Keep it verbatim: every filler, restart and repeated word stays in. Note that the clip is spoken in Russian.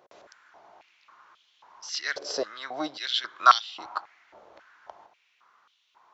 сердце не выдержит нафиг